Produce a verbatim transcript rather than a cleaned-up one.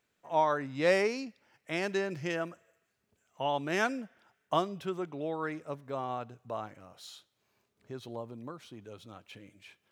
are yea, and in him, amen, unto the glory of God by us. His love and mercy does not change.